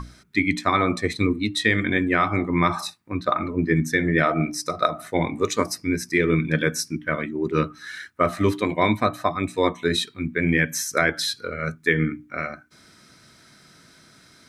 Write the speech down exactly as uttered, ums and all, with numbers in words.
digitale und Technologiethemen in den Jahren gemacht, unter anderem den zehn Milliarden Start-up-Fonds im Wirtschaftsministerium in der letzten Periode, war für Luft- und Raumfahrt verantwortlich und bin jetzt seit äh, dem äh,